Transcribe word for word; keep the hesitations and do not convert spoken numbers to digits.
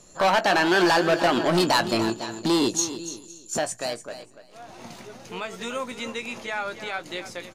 कहता लाल बटन वही दाब देंगे, प्लीज सब्सक्राइब करें। मजदूरों की जिंदगी क्या होती है आप देख सकते हैं।